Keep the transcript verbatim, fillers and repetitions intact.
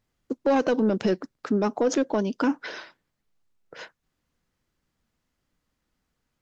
흑보하다 보면 배 금방 꺼질 거니까